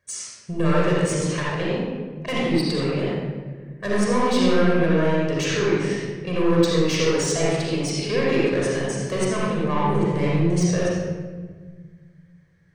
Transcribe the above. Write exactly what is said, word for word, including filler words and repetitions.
Know that this is happening and who's doing it. And as long as you're only relaying the truth in order to ensure the safety and security of residents, there's nothing wrong with naming this person.